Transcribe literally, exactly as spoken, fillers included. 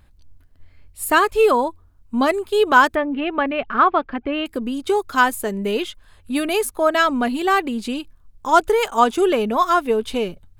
સાથીઓ, મન કી બાત અંગે મને આ વખતે એક બીજો ખાસ સંદેશ યુનેસ્કોના મહિલા ડીજી ઔદ્રે ઑજુલેનો આવ્યો છે.